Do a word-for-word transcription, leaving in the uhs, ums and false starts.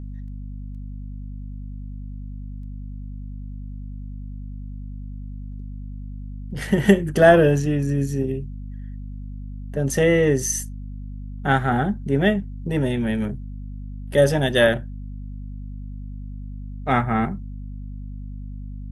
Claro, sí, sí, sí. Entonces, ajá, dime, dime, dime, dime. ¿Qué hacen allá? Ajá.